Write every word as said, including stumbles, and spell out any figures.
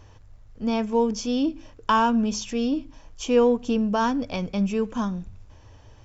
Navroji R Mistri Cheo Kim Ban and Andrew Phang